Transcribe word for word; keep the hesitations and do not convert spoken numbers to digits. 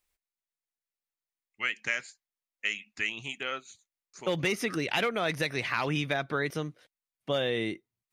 Wait, that's a thing he does? For- well, basically, I don't know exactly how he evaporates them, but